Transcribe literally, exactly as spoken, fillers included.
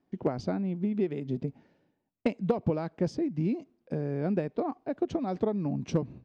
di qua, sani, vivi e vegeti. E dopo la acca sei D eh, hanno detto, oh, ecco c'è un altro annuncio.